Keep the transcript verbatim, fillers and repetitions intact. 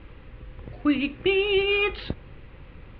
Quick Beats!